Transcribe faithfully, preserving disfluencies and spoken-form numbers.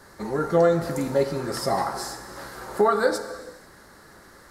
We're going to be making the sauce. For this,